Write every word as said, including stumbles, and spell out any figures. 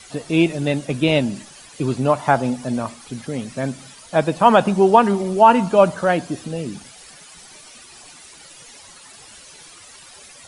to eat, and then again, it was not having enough to drink. And at the time, I think we're wondering, why did God create this need?